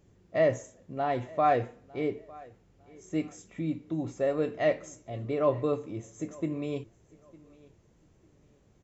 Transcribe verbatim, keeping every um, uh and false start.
S nine five eight six three two seven X and date of birth is sixteen May